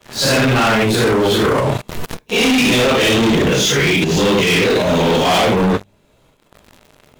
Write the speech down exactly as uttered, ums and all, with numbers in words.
seven nine zero zero. Indiana Family Ministry is located on the Ohio